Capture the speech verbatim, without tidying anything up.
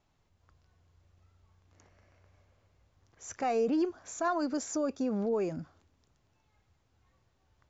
скайрим самый высокий войн